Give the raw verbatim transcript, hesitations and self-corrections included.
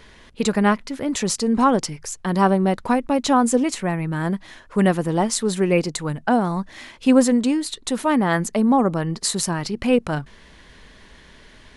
He took an active interest in politics, and having met quite by chance a literary man, who nevertheless was related to an earl, he was induced to finance a moribund society paper.